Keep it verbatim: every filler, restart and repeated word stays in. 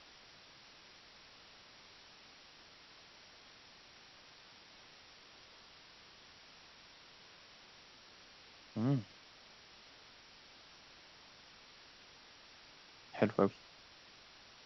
مم. حلو أوي.